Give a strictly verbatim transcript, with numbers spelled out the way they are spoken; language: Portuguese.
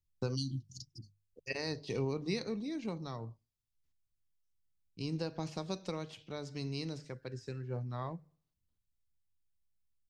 Também, é, eu lia, eu lia jornal. E ainda passava trote para as meninas que apareciam no jornal.